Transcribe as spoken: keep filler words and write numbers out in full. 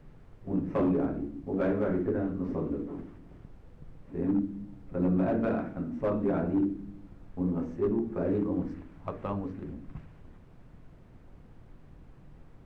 ونصلي عليه وبعد بعد كده نصلي له. فهمت؟ فلما قال بقى احنا نصلي عليه ونغسله فقال يبقى مسلم، حطها مسلم.